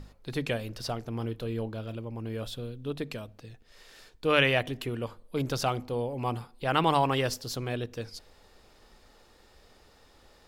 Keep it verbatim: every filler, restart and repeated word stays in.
Det tycker jag är intressant när man är ute och joggar eller vad man nu gör. Så då tycker jag att det, då är det jäkligt kul och, och intressant. Och om man, gärna man har några gäster som är lite